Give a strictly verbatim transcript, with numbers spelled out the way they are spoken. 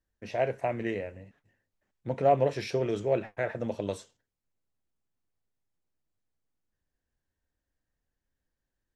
مش عارف هعمل ايه يعني. ممكن اقعد ما اروحش الشغل اسبوع ولا حاجه لحد ما اخلصه.